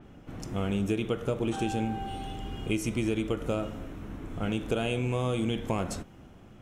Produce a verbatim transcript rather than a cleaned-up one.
आणि Jaripatka police station, ए C P Jaripatka आणि crime unit पाच